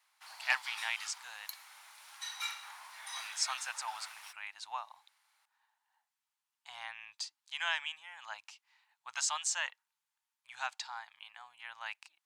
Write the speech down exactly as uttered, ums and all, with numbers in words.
Like, every night is good. And the sunset's always going to be great as well. And, you know what I mean here? Like, with the sunset, you have time, you know? You're like,